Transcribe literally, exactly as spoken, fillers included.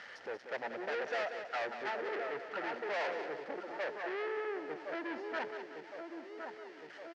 It's pretty strong. It's pretty strong. It's pretty strong.